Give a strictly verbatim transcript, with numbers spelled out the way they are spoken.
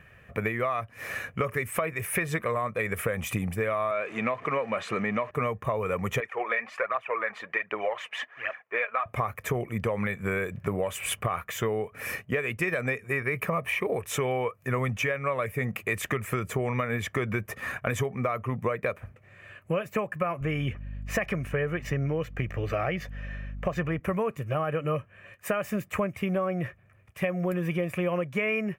But they are, look, they fight, they're physical, aren't they, the French teams? They are, you're not going to out-muscle them, you're not going to out-power them, which I thought Leinster, that's what Leinster did to Wasps. Yep. They, that pack totally dominated the, the Wasps pack. So, yeah, they did, and they, they, they come up short. So, you know, in general, I think it's good for the tournament, it's good that, and it's opened that group right up. Well, let's talk about the second favourites in most people's eyes, possibly promoted now, I don't know. Saracens twenty-nine ten winners against Lyon again.